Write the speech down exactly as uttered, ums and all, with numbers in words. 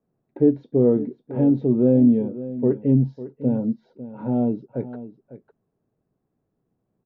Pittsburgh, Pennsylvania, for instance, has a